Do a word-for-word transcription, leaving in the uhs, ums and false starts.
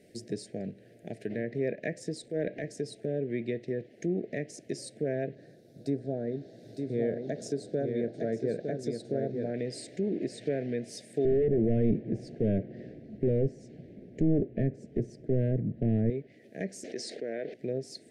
this one. After that here x square, x square, we get here two x square divide here x square, here, we have to write here x square minus two square means four y square plus two x square by x square plus